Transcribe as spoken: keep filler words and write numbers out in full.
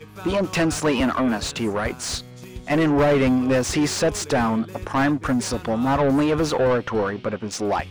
Be intensely in earnest, he writes. And in writing this, he sets down a prime principle not only of his oratory, but of his life.